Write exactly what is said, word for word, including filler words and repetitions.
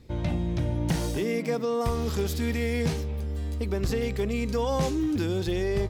Ik heb lang gestudeerd, ik ben zeker niet dom, dus ik